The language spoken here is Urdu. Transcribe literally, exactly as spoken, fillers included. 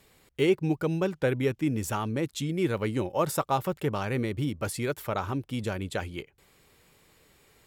ایک مکمل تربیتی نظام میں چینی رویوں اور ثقافت کے بارے میں بھی بصیرت فراہم کی جانی چاہیے۔